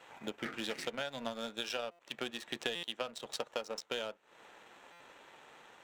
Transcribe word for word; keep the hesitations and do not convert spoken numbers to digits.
depuis plusieurs semaines. On en a déjà un petit peu discuté avec Ivan sur certains aspects